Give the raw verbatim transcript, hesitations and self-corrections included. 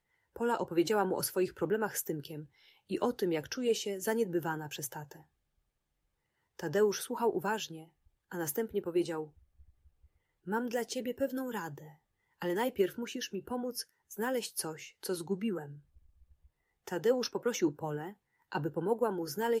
Pola opowiedziała mu o swoich problemach z Tymkiem i o tym, jak czuje się zaniedbywana przez tatę. Tadeusz słuchał uważnie, a następnie powiedział: Mam dla ciebie pewną radę, ale najpierw musisz mi pomóc znaleźć coś, co zgubiłem. Tadeusz poprosił Polę, aby pomogła mu znaleźć